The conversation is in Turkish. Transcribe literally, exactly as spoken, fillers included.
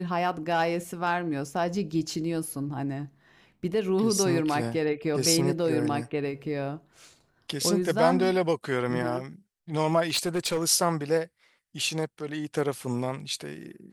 hayat gayesi vermiyor. Sadece geçiniyorsun hani. Bir de ruhu doyurmak Kesinlikle. gerekiyor, beyni Kesinlikle öyle. doyurmak gerekiyor. O Kesinlikle ben de yüzden öyle bakıyorum hı ya. hı. Normal işte de çalışsam bile işin hep böyle iyi tarafından işte